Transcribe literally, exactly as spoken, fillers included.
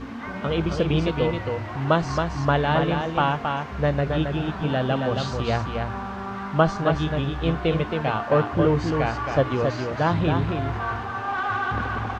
Ang ibig sabihin nito, mas, mas malalim pa na nagiging kilala mo siya. Mas nagiging intimate ka or close ka sa Diyos. Dahil